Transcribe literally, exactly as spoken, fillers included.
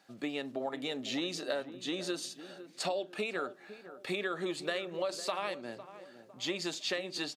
being born again. Jesus, uh, Jesus told Peter, Peter, whose name was Simon, Jesus changed his